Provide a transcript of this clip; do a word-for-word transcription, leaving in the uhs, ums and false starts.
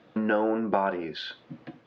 Known bodies.